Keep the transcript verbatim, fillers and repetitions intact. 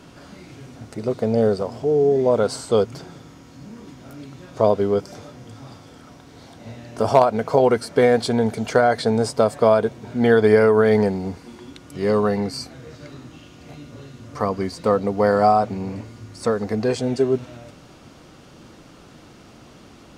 If you look in there, there's a whole lot of soot. Probably with the hot and the cold expansion and contraction, this stuff got near the O-ring, and the O-ring's probably starting to wear out in certain conditions. It would